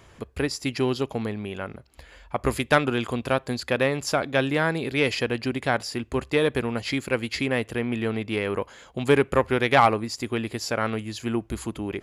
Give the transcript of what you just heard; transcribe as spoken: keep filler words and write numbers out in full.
prestigioso come il Milan. Approfittando del contratto in scadenza, Galliani riesce ad aggiudicarsi il portiere per una cifra vicina ai tre milioni di euro, un vero e proprio regalo visti quelli che saranno gli sviluppi futuri.